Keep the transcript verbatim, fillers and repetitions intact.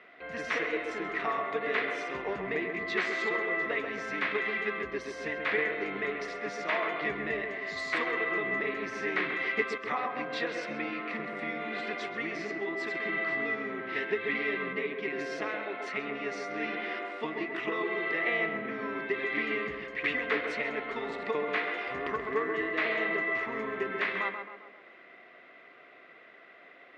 To say it's incompetence, or maybe just sort of lazy, but even the dissent barely makes this argument sort of amazing. It's probably just me confused. It's reasonable to conclude that being naked is simultaneously fully clothed and nude, that being puritanical's both perverted and a prude, and that my